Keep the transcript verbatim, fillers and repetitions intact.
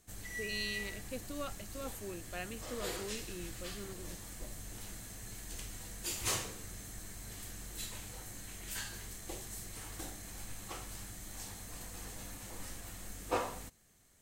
Sí, es que estuvo, estuvo a full. Para mí estuvo a full y por eso no sé.